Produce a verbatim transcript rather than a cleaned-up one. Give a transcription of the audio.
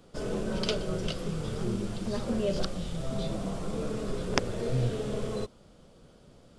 אנחנו נהיה בה.